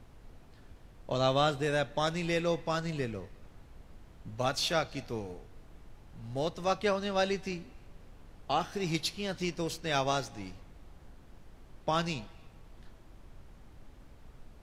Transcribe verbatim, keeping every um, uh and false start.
और आवाज दे रहा है पानी ले लो, पानी ले लो। बादशाह की तो मौत वाक़या होने वाली थी, आखिरी हिचकियां थी, तो उसने आवाज दी पानी।